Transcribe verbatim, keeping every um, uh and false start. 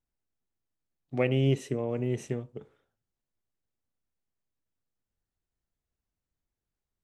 Buenísimo, buenísimo.